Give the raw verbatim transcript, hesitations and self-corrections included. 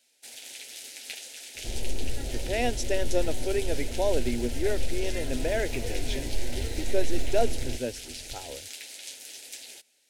Japan stands on a footing of equality with European and American nations because it does possess this power.